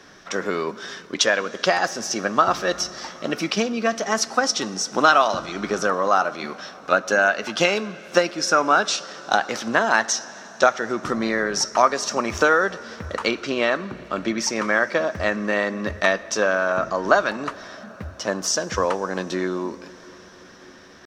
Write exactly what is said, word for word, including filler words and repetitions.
Doctor Who. We chatted with the cast and Stephen Moffat, and if you came, you got to ask questions. Well, not all of you, because there were a lot of you, but uh, if you came, thank you so much. Uh, if not, Doctor Who premieres August twenty-third at eight p.m. on B B C America, and then at uh, eleven, ten Central, we're going to do